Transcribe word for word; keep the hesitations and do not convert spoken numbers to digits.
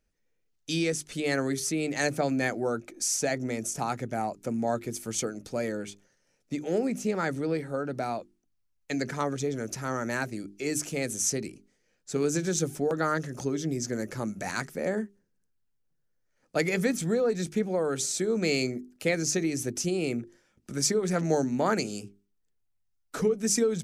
E S P N, or we've seen N F L Network segments talk about the markets for certain players. The only team I've really heard about in the conversation of Tyrann Mathieu is Kansas City. So is it just a foregone conclusion he's going to come back there? Like, if it's really just people are assuming Kansas City is the team, but the Steelers have more money, could the Steelers